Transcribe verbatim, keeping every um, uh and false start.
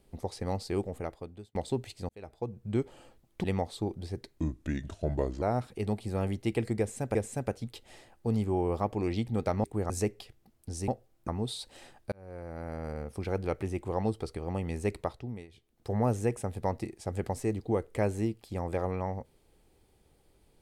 Donc forcément, c'est eux qui ont fait la prod de ce morceau, puisqu'ils ont fait la prod de tous les morceaux de cette E P Grand Bazar. Et donc, ils ont invité quelques gars sympa- sympathiques au niveau rapologique, notamment Zek, Zek Ramos. Euh, faut que j'arrête de l'appeler Zeko Ramos parce que vraiment, il met Zek partout. Mais pour moi, Zek, ça me fait penser, ça me fait penser du coup à Kazé qui en verlan